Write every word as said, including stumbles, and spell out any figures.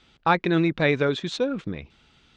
I can only pay those who serve me.